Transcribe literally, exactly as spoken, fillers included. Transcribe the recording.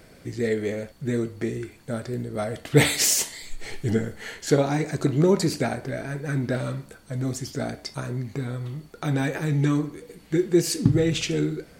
they were, they would be not in the right place, you know. So I, I could notice that, and, and um, I noticed that, and um, and I, I know th- this racial